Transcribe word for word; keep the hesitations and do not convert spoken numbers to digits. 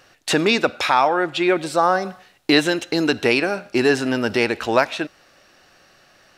To me, the power of geodesign isn't in the data. It isn't in the data collection.